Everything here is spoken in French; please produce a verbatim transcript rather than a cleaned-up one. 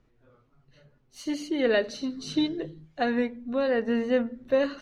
Si, si, elle a Chin Chin avec moi la deuxième paire